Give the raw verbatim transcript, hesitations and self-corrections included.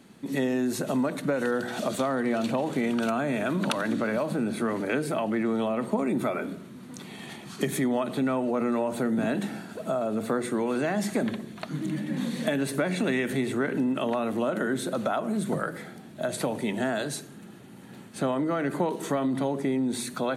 is a much better authority on Tolkien than I am, or anybody else in this room is. I'll be doing a lot of quoting from it. If you want to know what an author meant, uh, the first rule is ask him. And especially if he's written a lot of letters about his work, as Tolkien has. So I'm going to quote from Tolkien's collection.